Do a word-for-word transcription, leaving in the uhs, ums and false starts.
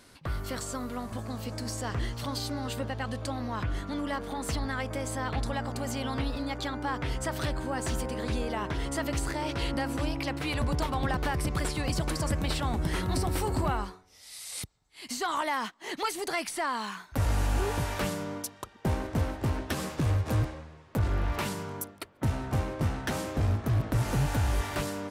Faire semblant pour qu'on fait tout ça. Franchement, je veux pas perdre de temps, moi. On nous l'apprend si on arrêtait ça. Entre la courtoisie et l'ennui, il n'y a qu'un pas. Ça ferait quoi si c'était grillé là? Ça vexerait d'avouer que la pluie et le beau temps, bah on l'a pas, que c'est précieux et surtout sans être méchant. On s'en fout quoi. Genre là, moi je voudrais que ça.